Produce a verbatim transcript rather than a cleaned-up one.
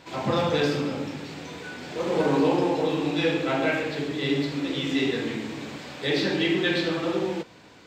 అప్పటిదాకా చేస్తుంటారు. ఒక రెండు రోజులు మూడు రోజుల ముందే కాంట్రాక్టర్ చెప్పి చేయించుకుంటే ఈజీ అవుతుంది. మీకు టెన్షన్, మీకు టెన్షన్ ఉండదు.